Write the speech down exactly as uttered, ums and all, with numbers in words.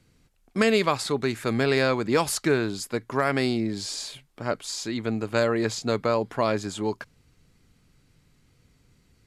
Many of us will be familiar with the Oscars, the Grammys, perhaps even the various Nobel Prizes will